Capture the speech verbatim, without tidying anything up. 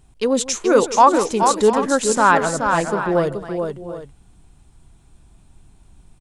It was true. Augustine stood at her side on the plank of wood.